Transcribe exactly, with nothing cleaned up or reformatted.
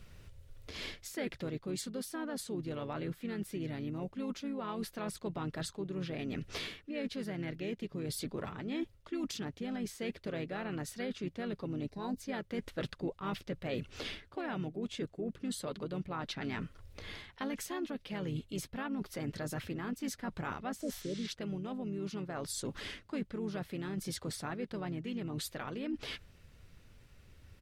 Sektori koji su do sada sudjelovali u financiranjima uključuju Australsko bankarsko udruženje, Vijeće za energetiku i osiguranje, ključna tijela iz sektora igara na sreću i telekomunikacija te tvrtku Afterpay, koja omogućuje kupnju s odgodom plaćanja. Alexandra Kelly iz Pravnog centra za financijska prava sa sjedištem u Novom Južnom Velsu, koji pruža financijsko savjetovanje diljem Australije,